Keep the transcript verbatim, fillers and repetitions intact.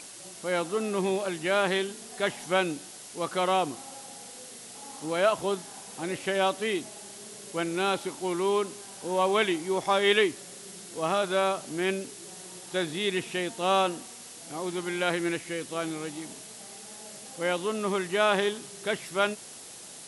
فيظنه الجاهل كشفا وكرامة، ويأخذ عن الشياطين، والناس يقولون هو ولي يوحى إليه، وهذا من تزييل الشيطان. أعوذ بالله من الشيطان الرجيم. فيظنه الجاهل كشفا